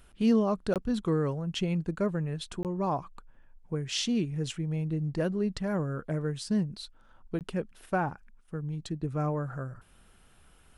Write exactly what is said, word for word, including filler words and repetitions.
He locked up his girl and chained the governess to a rock, where she has remained in deadly terror ever since, but kept fat for me to devour her.